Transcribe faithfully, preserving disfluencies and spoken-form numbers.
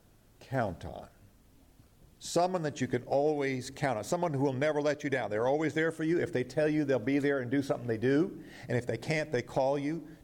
count on. Someone that you can always count on. Someone who will never let you down. They're always there for you. If they tell you they'll be there and do something, they do. And if they can't, they call you